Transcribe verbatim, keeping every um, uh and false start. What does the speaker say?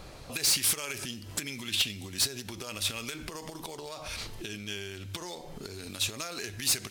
descifrar este intríngulis chingulis. Es diputada nacional del P R O por Córdoba. En el P R O eh, nacional es vicepresidente